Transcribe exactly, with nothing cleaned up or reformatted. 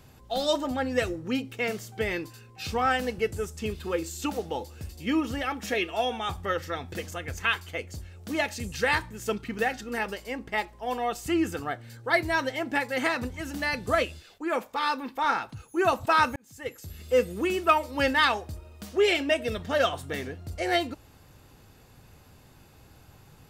all the money that we can spend trying to get this team to a Super Bowl. Usually I'm trading all my first round picks like it's hotcakes. We actually drafted some people that are actually going to have an impact on our season, right? Right now, the impact they're having isn't that great. We are five and five. We are five and six. If we don't win out, we ain't making the playoffs, baby. It ain't